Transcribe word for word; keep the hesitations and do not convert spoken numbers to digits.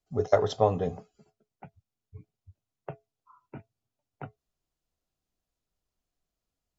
without responding.